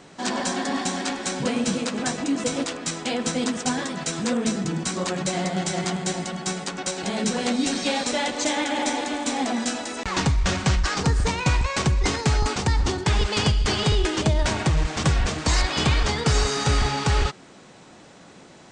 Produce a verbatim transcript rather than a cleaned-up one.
When you hear the right music, everything's fine. You're in the mood for that. And when you get that chance, I was sad and blue, but you made me feel funny and new.